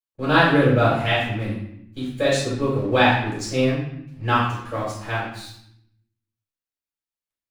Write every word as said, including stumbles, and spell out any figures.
When I had read about half a minute, he fetched the book a whack with his hand and knocked it across the house.